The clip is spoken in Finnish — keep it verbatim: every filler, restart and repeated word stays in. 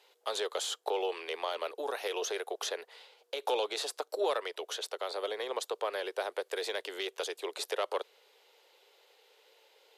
ansiokas kolumni maailman urheilusirkuksen ekologisesta kuormituksesta. Kansainvälinen ilmastopaneeli, tähän Petteri sinäkin viittasit, julkisti raportti.